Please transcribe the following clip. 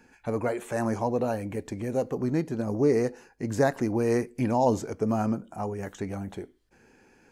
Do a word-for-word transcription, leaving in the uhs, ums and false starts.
have a great family holiday and get together, but we need to know where, exactly where in Oz at the moment are we actually going to.